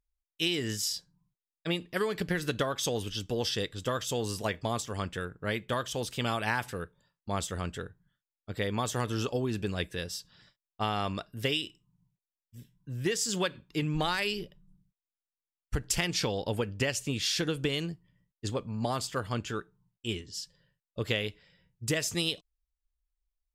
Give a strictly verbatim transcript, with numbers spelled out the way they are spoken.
is, I mean, everyone compares it to Dark Souls, which is bullshit because Dark Souls is like Monster Hunter, right? Dark Souls came out after Monster Hunter. Okay, Monster Hunter has always been like this. Um, they, this is what, in my potential of what Destiny should have been, is what Monster Hunter is. Okay, Destiny